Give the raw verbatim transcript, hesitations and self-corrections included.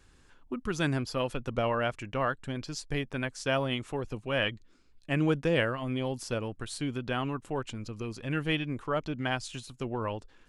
would present himself at the Bower after dark to anticipate the next sallying forth of Weg, and would there, on the old settle, pursue the downward fortunes of those enervated and corrupted masters of the world